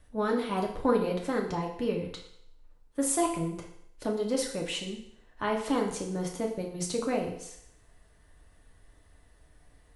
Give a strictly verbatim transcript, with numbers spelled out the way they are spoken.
One had a pointed Van Dyke beard. The second, from the description, I fancied must have been Mister Graves.